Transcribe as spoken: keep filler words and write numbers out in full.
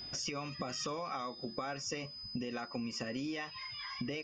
pasó a ocuparse de la comisaría de